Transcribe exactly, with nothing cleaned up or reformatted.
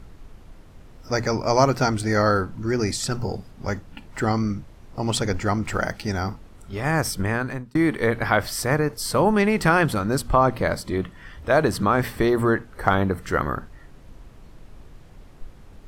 like a, a lot of times they are really simple, like drum, almost like a drum track, you know? Yes, man. And dude, it, I've said it so many times on this podcast, dude. That is my favorite kind of drummer.